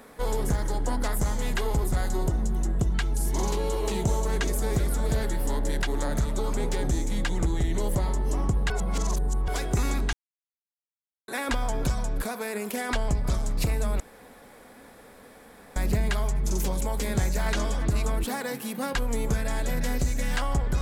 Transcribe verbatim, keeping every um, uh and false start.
I go back as amigos, I go. Oh, you go where they say it's too heavy for people, and you go make them big gigulu, you know fam. Mm. Lambo, covered in camo, chains on like Django. Two for smoking like Jago. He gon' try to keep up with me, but I let that shit get home.